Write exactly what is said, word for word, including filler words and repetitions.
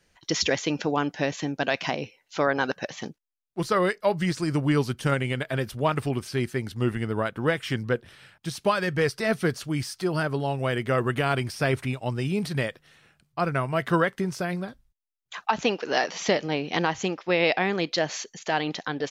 distressing for one person, but okay for another person. Well, so obviously the wheels are turning and, and it's wonderful to see things moving in the right direction. But despite their best efforts, we still have a long way to go regarding safety on the internet. I don't know. Am I correct in saying that? I think that certainly. And I think we're only just starting to understand